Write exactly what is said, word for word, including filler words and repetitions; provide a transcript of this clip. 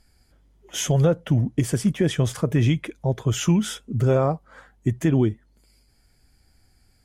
Son atout est sa situation stratégique entre Sousse, Drea et Telouet.